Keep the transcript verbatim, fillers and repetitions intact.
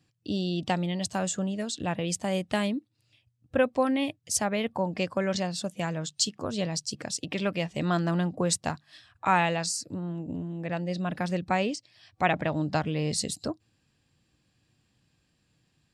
y también en Estados Unidos, la revista The Time propone saber con qué color se asocia a los chicos y a las chicas. ¿Y qué es lo que hace? Manda una encuesta a las mmm, grandes marcas del país para preguntarles esto.